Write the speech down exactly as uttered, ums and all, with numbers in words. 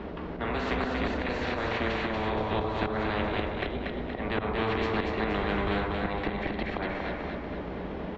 Number six is S five three four four seven nine eight, and the above is ninth of November nineteen fifty-five.